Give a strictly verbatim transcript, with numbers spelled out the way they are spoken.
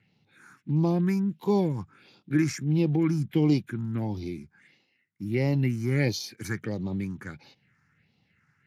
Maminko, když mě bolí tolik nohy. Jen jes, řekla maminka.